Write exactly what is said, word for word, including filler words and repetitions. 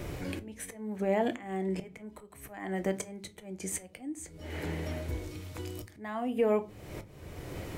Mix them well and let them cook for another ten to twenty seconds. Now your